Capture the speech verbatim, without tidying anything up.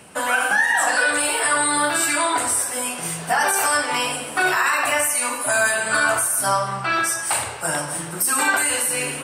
Tell me how much you miss me. That's funny, I guess you heard my songs. Well, I'm too busy.